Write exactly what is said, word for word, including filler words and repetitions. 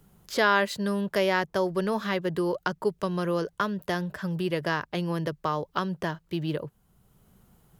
Charge ꯅꯨꯡ ꯀꯌꯥ ꯇꯧꯕꯅꯣ ꯍꯥꯏꯕꯗꯨ ꯑꯀꯨꯞꯄ ꯃꯔꯣꯜ ꯑꯝꯇꯪ ꯈꯪꯕꯤꯔꯒ ꯑꯩꯉꯣꯟꯗ ꯄꯥꯎ ꯑꯝꯇ ꯄꯤꯕꯤꯔꯛꯎ꯫